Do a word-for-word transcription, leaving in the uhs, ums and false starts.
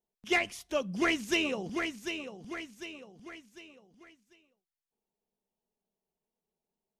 Gangsta Grizzle, Grizzle, Grizzle, Grizzle, Grizzle.